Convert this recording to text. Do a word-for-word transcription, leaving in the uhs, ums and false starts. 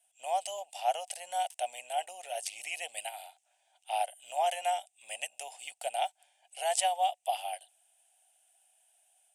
ᱱᱚᱣᱟ ᱫᱚ ᱵᱷᱟᱨᱚᱛ ᱨᱮᱱᱟᱜ ᱛᱟᱢᱤᱞᱱᱟᱲᱩ ᱨᱟᱡᱽᱜᱤᱨᱤ ᱨᱮ ᱢᱮᱱᱟᱜᱼᱟ ᱟᱨ ᱱᱚᱣᱟ ᱨᱮᱱᱟᱜ ᱢᱮᱱᱮᱫ ᱫᱚ ᱦᱩᱭᱩᱜ ᱠᱟᱱᱟ ᱨᱟᱡᱟᱣᱟᱜ ᱯᱟᱦᱟᱲ।